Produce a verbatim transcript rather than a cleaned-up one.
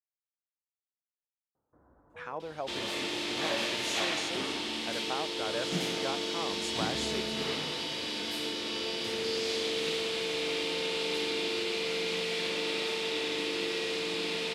How they're helping people connect and stay safe at about dot f c dot com slash safety.